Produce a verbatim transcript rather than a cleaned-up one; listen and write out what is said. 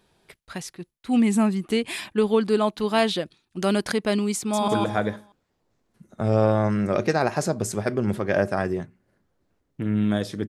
presque tous mes invités, le rôle de l'entourage dans notre épanouissement. كل حاجة أم، أكيد على حسب، بس بحب المفاجآت عادي يعني. مم، ماشي.